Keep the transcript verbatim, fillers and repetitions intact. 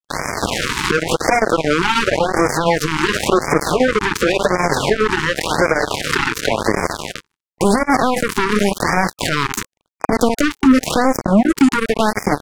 Er bestaat een lade overval die lichtelijk vervoerde met de rekenaars voor de hek vanuit de thuiskamping. De jonge overval heeft haar gehad. Met een tak met geld moet hij door de wagen.